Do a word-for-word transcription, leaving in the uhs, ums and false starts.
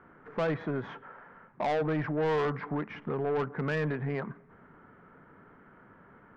faces all these words which the Lord commanded him.